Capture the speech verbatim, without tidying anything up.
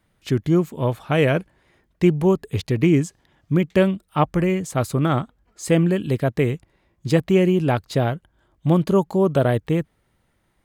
ᱪᱤᱴᱤᱭᱩᱵᱽ of higher Tibet studies ᱢᱤᱫᱴᱟᱝ ᱟᱯᱲᱮ ᱥᱟᱥᱚᱱᱟᱜ ᱥᱮᱢᱞᱮᱫ ᱞᱮᱠᱟᱛᱮ ᱡᱟᱹᱛᱤᱭᱟᱹᱨᱤ ᱞᱟᱠᱪᱟᱨ ᱢᱚᱱᱛᱨᱚᱠ ᱫᱟᱨᱟᱭᱛᱮ